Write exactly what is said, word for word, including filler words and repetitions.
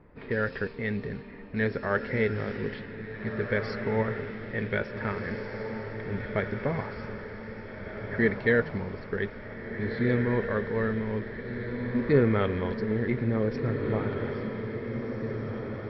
character ending. And there's an arcade mode, which get the best score and best time when you fight the boss. Create a character mode is great. Museum mode or glory mode, you get a amount of modes in here, even though it's not a lot.